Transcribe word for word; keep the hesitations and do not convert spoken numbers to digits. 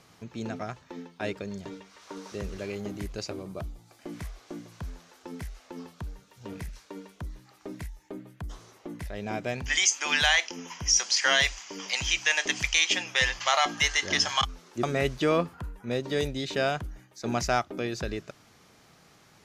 yung pinaka icon niya. Then ilagay niyo dito sa baba. Try natin. Please do like, subscribe, and hit the notification bell para updated kayo sa mga... Medyo, medyo hindi siya sumasakto yung salita.